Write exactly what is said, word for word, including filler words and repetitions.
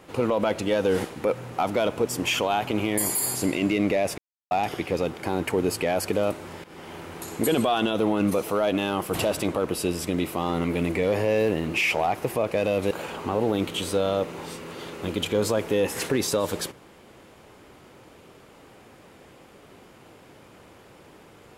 put it all back together, but I've got to put some shellac in here, some Indian gasket shellac, because I kind of tore this gasket up. I'm going to buy another one, but for right now, for testing purposes, it's going to be fine. I'm going to go ahead and shellac the fuck out of it. My little linkage is up. Linkage goes like this. It's pretty self-explanatory.